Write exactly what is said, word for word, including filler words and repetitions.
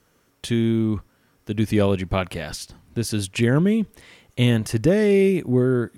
to the Do Theology podcast. This is Jeremy, and today we're